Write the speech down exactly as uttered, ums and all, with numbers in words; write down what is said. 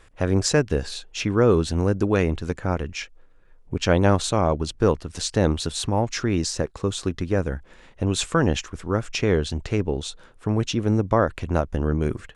Having said this, she rose and led the way into the cottage, which I now saw was built of the stems of small trees set closely together, and was furnished with rough chairs and tables from which even the bark had not been removed.